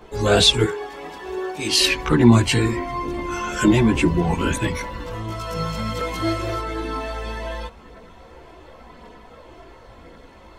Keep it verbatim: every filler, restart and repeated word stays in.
Ambassador, he's pretty much a, an image of Walt, I think.